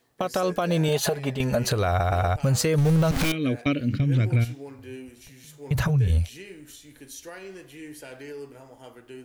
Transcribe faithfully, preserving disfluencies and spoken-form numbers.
पातालपानीनि सोरगिदिं ओनसोला मोनसे मुंदांखा लावखार ओंखाम जाग्रा थावनि